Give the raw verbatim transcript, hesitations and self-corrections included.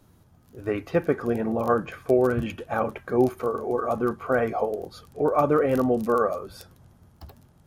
They typically enlarge foraged-out gopher or other prey holes, or other animal burrows.